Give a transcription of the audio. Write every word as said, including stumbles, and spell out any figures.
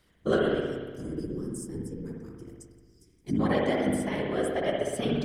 literally thirty-one cents in my pocket. And what I didn't say was that at the same